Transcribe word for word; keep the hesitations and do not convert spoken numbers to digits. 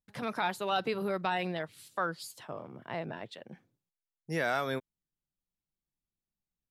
come across a lot of people who are buying their first home, I imagine. Yeah, I mean,